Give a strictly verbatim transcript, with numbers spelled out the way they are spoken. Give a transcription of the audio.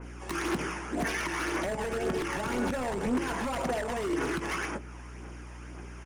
Over there, John Joe, do not drop that wave.